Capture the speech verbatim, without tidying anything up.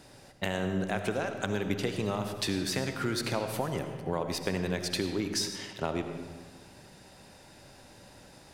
And after that, I'm going to be taking off to Santa Cruz, California, where I'll be spending the next two weeks. And I'll be